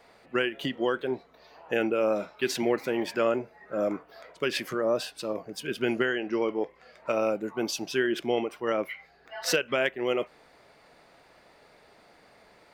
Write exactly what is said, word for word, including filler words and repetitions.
ready to keep working and uh, get some more things done, um, especially for us. So it's it's been very enjoyable. Uh, there's been some serious moments where I've sat back and went up